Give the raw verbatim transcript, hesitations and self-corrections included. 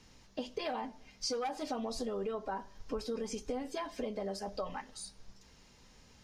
Esteban llegó a ser famoso en Europa por su resistencia frente a los otomanos.